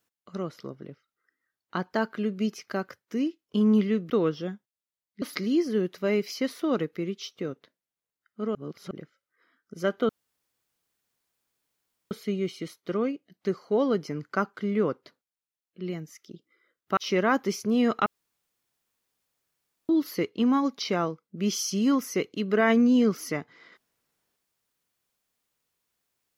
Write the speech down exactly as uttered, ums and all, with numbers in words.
Рославлев. А так любить, как ты, и не любить тоже. С Лизою твои все ссоры перечтет. Рославлев. Зато с ее сестрой ты холоден, как лед. Ленский. Вчера ты с нею обулся и молчал, бесился и бранился.